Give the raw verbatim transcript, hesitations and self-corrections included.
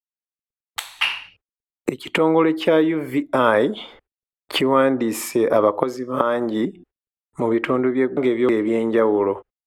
Ekitongole kya U V I kiwandiise abakozi bangi mu bitundu by'eby'ebyenjawulo.